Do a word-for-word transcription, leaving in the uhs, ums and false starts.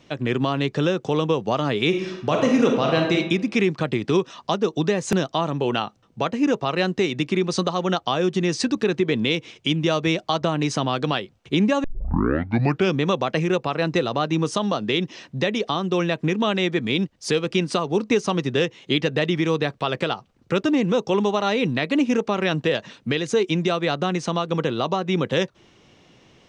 නිර්මාණය කළ කොළඹ වරායේ බටහිර පර්යන්තයේ ඉදිකිරීම් කටයුතු අද උදෑසන ආරම්භ වුණා. බටහිර පර්යන්තයේ ඉදිකිරීම සඳහා වන ආයෝජනය සිදු කර තිබෙන්නේ ඉන්දියාවේ අදානි සමාගමයි. ඉන්දියාවේ මෙම බටහිර පර්යන්තය ලබා දීම සම්බන්ධයෙන් දැඩි ආందోලනයක් නිර්මාණය වෙමින් සේවකින් සහ වෘත්තීය සමිතිද ඊට දැඩි විරෝධයක් පළ කළා. ප්‍රථමයෙන්ම කොළඹ වරායේ නැගෙනහිර පර්යන්තය මෙලෙස ඉන්දියාවේ අදානි සමාගමට ලබා දීමට